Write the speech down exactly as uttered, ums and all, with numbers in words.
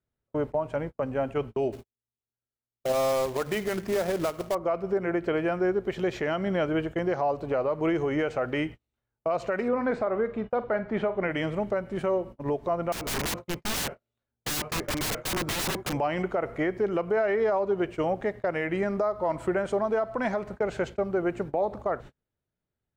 कोई पहुंचा नहीं, पंजां चों दो। वड्डी गिणती है, लगभग अद्ध के नेड़े चले जाते। तो पिछले छे महीनों के कहते हालत ज़्यादा बुरी हुई है साडी। स्टडी उन्होंने सर्वे किया पैंती सौ कनेडियंस नूं, पैंती सौ लोगों के नाल कंबाइंड करके तो लभ्या ये आ उहदे विचों कि कनेडियन का कॉन्फिडेंस उन्होंने अपने हैल्थ केयर सिस्टम के बहुत घट